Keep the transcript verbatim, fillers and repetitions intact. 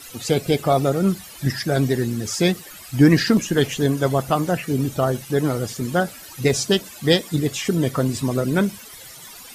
S T K'ların güçlendirilmesi, dönüşüm süreçlerinde vatandaş ve müteahhitlerin arasında destek ve iletişim mekanizmalarının